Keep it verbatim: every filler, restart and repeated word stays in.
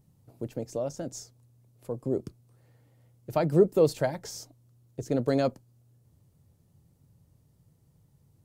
which makes a lot of sense for group. If I group those tracks, it's going to bring up